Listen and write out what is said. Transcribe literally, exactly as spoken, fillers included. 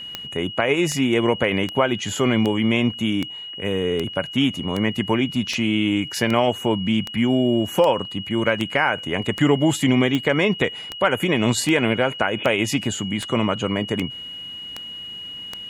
I paesi europei nei quali ci sono i movimenti, eh, i partiti, i movimenti politici xenofobi più forti, più radicati, anche più robusti numericamente, poi alla fine non siano in realtà i paesi che subiscono maggiormente l'impatto.